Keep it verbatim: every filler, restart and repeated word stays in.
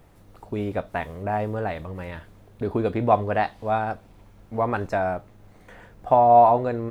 คุยกับแต่งได้เมื่อไหร่บ้างไหมอะหรือคุยกับพี่บอมก็ได้ว่าว่ามันจะพอเอาเงิน